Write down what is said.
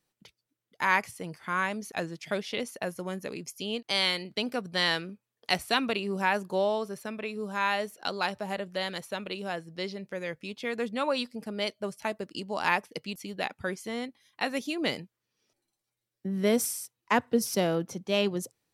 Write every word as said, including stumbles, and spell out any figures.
acts and crimes as atrocious as the ones that we've seen, and think of them as somebody who has goals, as somebody who has a life ahead of them, as somebody who has vision for their future. There's no way you can commit those type of evil acts if you see that person as a human. This episode today was